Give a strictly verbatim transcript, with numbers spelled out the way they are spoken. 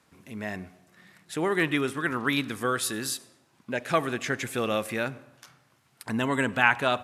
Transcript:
Amen. So what we're going to do is we're going to read the verses that cover the Church of Philadelphia, and then we're going to back up